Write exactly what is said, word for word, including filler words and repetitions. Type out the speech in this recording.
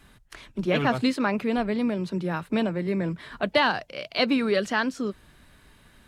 Men de har ikke haft bare... lige så mange kvinder at vælge imellem, som de har haft mænd at vælge imellem. Og der er vi jo i Alternativet